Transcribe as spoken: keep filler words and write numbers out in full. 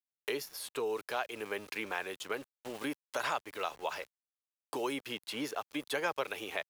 اس store کا inventory management پوری طرح بگڑا ہوا ہے۔ کوئی بھی چیز اپنی جگہ پر نہیں ہے